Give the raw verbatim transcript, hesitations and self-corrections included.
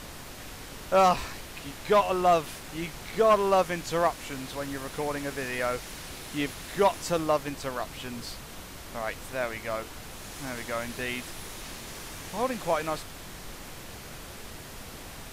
Oh, you gotta love, you gotta love interruptions when you're recording a video. You've got to love interruptions. Alright, there we go. There we go indeed. Holding quite a nice